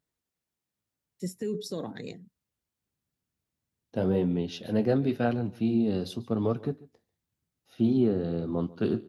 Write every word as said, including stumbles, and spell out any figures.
تستوي بسرعة يعني. تمام ماشي. أنا جنبي فعلًا في سوبر ماركت في منطقة